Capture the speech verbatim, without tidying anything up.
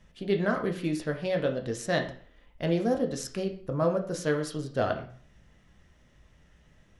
He did not refuse her hand on the descent, and he let it escape the moment the service was done.